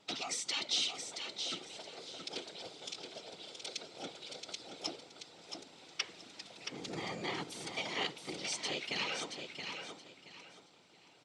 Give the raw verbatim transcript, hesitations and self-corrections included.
His touch, his touch. And then that's it. Just take it out, take it out.